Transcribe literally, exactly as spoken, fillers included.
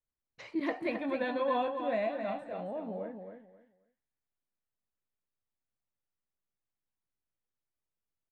Já tem que mudar no outro, é. Nossa, é um horror.